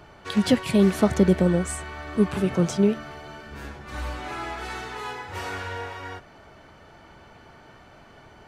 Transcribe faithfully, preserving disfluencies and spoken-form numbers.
Culture crée une forte dépendance. Vous pouvez continuer.